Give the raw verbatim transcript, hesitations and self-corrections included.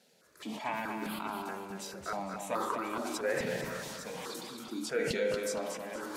Japan and uh, South Korea today. So Tokyo and South Korea.